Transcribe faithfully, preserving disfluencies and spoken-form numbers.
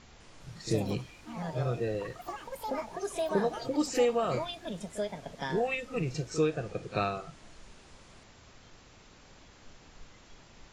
普通に。なので、この構成は、この構成は、どういう風に着想を得たのかとか、どういう風に着想を得たのかとか、